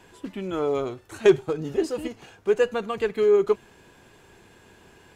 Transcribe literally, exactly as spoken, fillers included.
C'est une euh, très bonne idée, Sophie. Peut-être maintenant quelques...